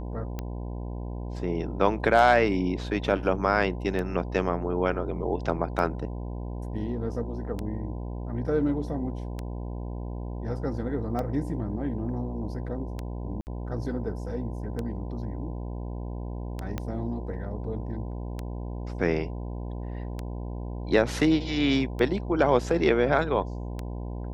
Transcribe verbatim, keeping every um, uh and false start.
Sí, Don't Cry y Sweet Child of Mine tienen unos temas muy buenos que me gustan bastante. Sí, esa música muy... A mí también me gusta mucho. Y esas canciones que son larguísimas, ¿no? Y uno no, no se cansa. Son canciones de seis, siete minutos y uno. Ahí está uno pegado todo el tiempo. Sí. Y así, películas o series, ¿ves algo?